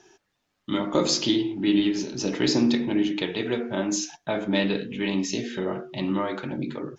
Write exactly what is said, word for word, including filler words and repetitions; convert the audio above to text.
Murkowski believes that recent technological developments have made drilling safer and more economical.